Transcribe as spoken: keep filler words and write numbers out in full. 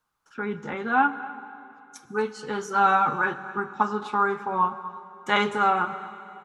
three data, which is a re repository for data